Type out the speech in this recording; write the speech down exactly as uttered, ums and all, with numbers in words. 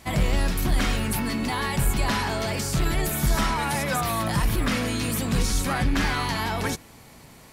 Airplanes in the night sky like shooting stars. I can really use a wish right now.